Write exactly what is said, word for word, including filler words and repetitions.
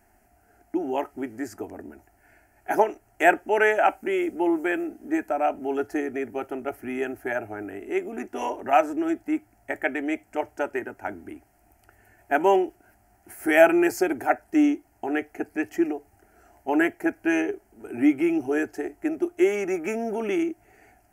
To work with this government. এখন এরপরে আপনি বলবেন যে তারা বলেছে নির্বাচনটা ফ্রি অ্যান্ড ফেয়ার হয় নাই, এগুলি তো রাজনৈতিক একাডেমিক চর্চাতে এটা থাকবেই, এবং ফেয়ারনেসের ঘাটতি অনেক ক্ষেত্রে ছিল, অনেক ক্ষেত্রে রিগিং হয়েছে, কিন্তু এই রিগিংগুলি